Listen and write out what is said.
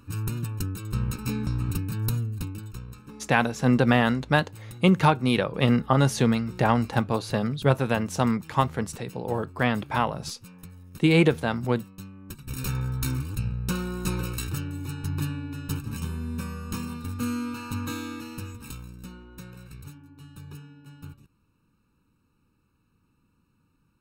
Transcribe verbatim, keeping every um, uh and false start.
Status and demand met incognito in unassuming down-tempo sims rather than some conference table or grand palace. The eight of them would